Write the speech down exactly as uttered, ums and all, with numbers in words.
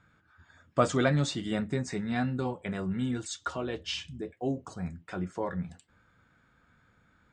Pasó el año siguiente enseñando en el Mills College de Oakland, California.